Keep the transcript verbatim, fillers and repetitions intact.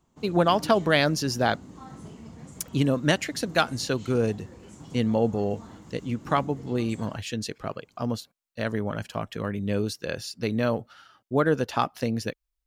What I'll tell brands is that, you know, metrics have gotten so good in mobile that you probably, well, I shouldn't say probably, almost everyone I've talked to already knows this. They know what are the top things that